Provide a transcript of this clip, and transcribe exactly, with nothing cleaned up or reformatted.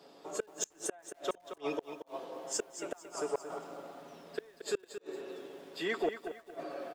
这是在中华民国设计大使馆，这也是吉国